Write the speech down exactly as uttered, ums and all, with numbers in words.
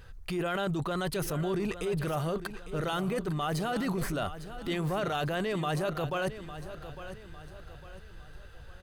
किराणा दुकानाच्या समोरील एक ग्राहक रांगेत माझ्या आधी घुसला तेव्हा रागाने माझ्या कपाळात